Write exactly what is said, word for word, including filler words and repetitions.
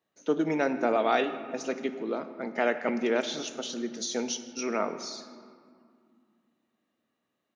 Sector dominant de la vall és l'agrícola, encara que amb diverses especialitzacions zonals.